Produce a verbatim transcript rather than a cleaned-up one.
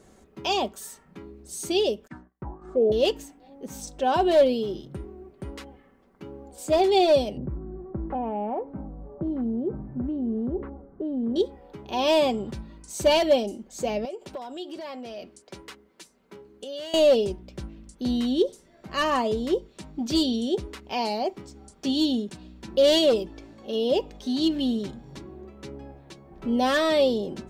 X. Six. Six. Strawberry. Seven. S E V E N. Seven. Seven. Pomegranate. Eight. E I G H T. Eight. Eight. Kiwi. Nine.